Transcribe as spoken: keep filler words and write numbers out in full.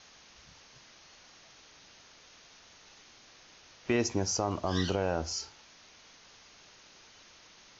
песня сан андреас